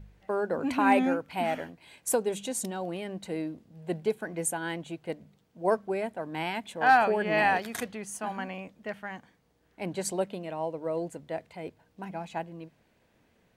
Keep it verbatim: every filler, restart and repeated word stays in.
or mm-hmm. tiger pattern. So there's just no end to the different designs you could work with or match or oh, coordinate. Yeah, you could do so uh-huh. many different. And just looking at all the rolls of duct tape, my gosh, I didn't even